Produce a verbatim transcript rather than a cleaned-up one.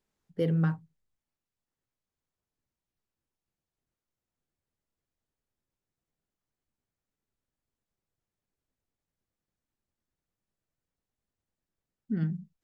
Bermak. Hmm.